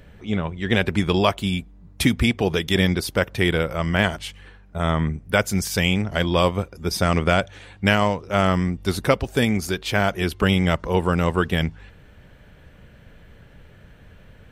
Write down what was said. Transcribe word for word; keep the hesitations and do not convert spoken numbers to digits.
you know, you're going to have to be the lucky two people that get in to spectate a, a match. Um, that's insane. I love the sound of that. Now, um, there's a couple things that chat is bringing up over and over again.